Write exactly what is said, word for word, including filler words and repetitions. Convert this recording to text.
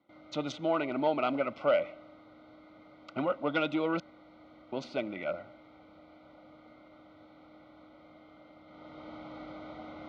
So this morning, in a moment, I'm going to pray. And we're, we're going to do a, we'll sing together.